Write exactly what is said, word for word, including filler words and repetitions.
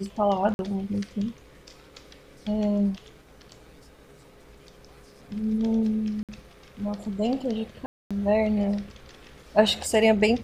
instalado, alguma coisa assim. É... Hum... Nossa, dentro de caverna, acho que seria bem